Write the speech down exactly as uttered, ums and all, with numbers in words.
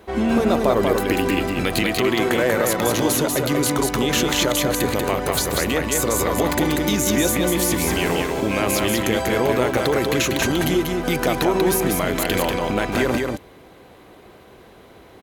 Мы на пару лет впереди. На территории края расположился один из крупнейших частных технопарков в стране с разработками, известными всему миру. У нас великая природа, о которой пишут книги и которую снимают в кино. На первом